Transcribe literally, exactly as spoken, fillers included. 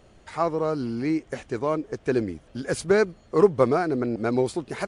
حاضرة لاحتضان التلاميذ. الأسباب ربما أنا من ما وصلتني حتى